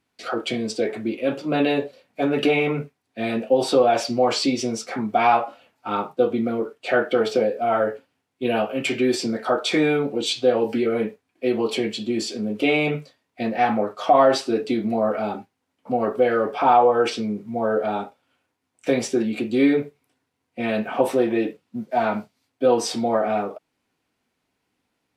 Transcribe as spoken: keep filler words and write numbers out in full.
cartoons that can be implemented in the game. And also, as more seasons come about, uh, there'll be more characters that are, you know, introduced in the cartoon, which they'll be able to introduce in the game, and add more cards that do more, um, more variable powers and more uh, things that you could do. And hopefully they um, build some more uh,